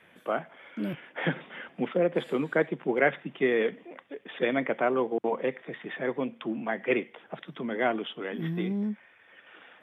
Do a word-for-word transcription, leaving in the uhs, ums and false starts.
Ναι. Μου φέρατε στο νου κάτι που γράφτηκε σε έναν κατάλογο έκθεσης έργων του Μαγκρίτ, αυτού του μεγάλου σουρεαλιστή. Mm.